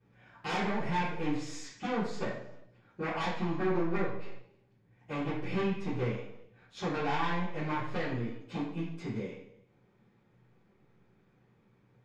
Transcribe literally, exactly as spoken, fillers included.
I don't have a skill set where I can go to work and get paid today so that I and my family can eat today.